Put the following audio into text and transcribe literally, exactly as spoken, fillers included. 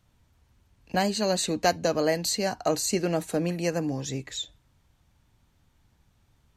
Naix a la ciutat de València al si d'una família de músics.